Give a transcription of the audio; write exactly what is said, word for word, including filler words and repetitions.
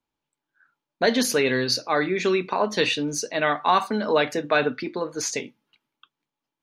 Legislators are usually politicians and are often elected by the people of the state.